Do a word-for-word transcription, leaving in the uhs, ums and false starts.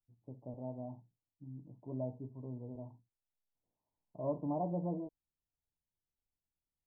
Check कर रहा था। स्कूल लाइफ की फोटोज वगैरह। और तुम्हारा कैसा गया?